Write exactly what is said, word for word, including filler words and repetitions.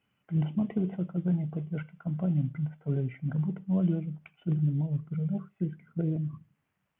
Предусматривается оказание поддержки компаниям, предоставляющим работу молодежи, особенно в малых городах и сельских районах.